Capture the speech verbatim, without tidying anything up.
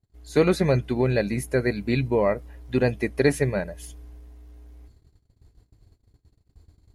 Solo se mantuvo en la lista del Billboard durante tres semanas.